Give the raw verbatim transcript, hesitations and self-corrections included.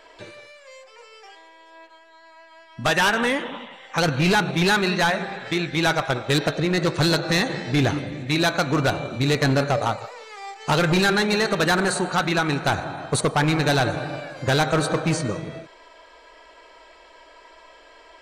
बाजार में अगर बीला बीला मिल जाए, बील बीला का फल, बेलपत्री में जो फल लगते हैं बीला, बीला का गुर्दा, बीले के अंदर का भाग, अगर बीला नहीं मिले तो बाजार में सूखा बीला मिलता है, उसको पानी में गला लो, गला कर उसको पीस लो,